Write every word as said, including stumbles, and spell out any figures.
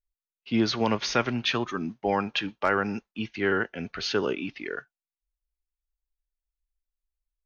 He is one of seven children born to Byron Ethier and Priscilla Ethier.